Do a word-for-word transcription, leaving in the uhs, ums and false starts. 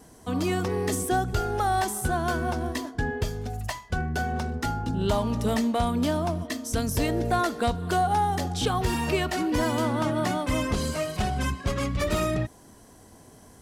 những giấc mơ xa, lòng thầm bao nhau rằng duyên ta gặp gỡ trong kiếp nào.